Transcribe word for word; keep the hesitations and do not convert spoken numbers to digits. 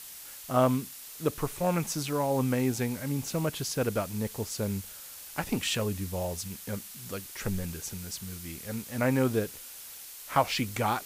Um, the performances are all amazing. I mean, so much is said about Nicholson. I think Shelley Duvall's uh, like tremendous in this movie, and and I know that how she got